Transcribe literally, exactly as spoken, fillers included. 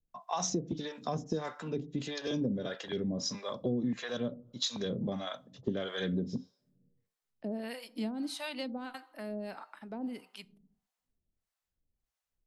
Asya fikrin, Asya hakkındaki fikirlerini de merak ediyorum aslında. O ülkeler için de bana fikirler verebilirsin. Ee, yani şöyle ben e, ben de git